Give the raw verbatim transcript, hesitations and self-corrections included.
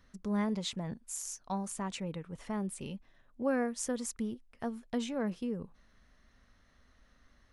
blandishments, all saturated with fancy, were, so to speak, of azure hue.